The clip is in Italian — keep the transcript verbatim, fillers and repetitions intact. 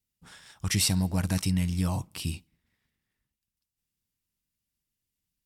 o ci siamo guardati negli occhi.